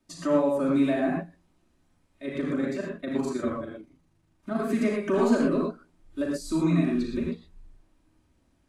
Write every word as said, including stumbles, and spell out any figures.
straw fermiline at temperature above zero Kelvin. Now if we take a closer look, let's zoom in a little bit.